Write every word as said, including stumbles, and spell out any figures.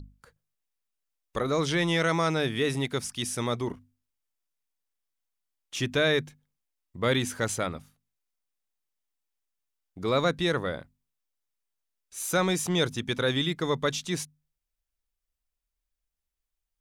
Продолжение романа «Вязниковский самодур». Читает Борис Хасанов. Глава первая. С самой смерти Петра Великого почти